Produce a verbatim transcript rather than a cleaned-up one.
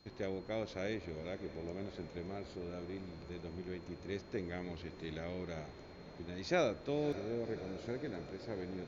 Este, abocados a ello, ¿verdad? Que por lo menos entre marzo de abril de dos mil veintitrés tengamos este, la obra finalizada. Todo debo reconocer que la empresa ha venido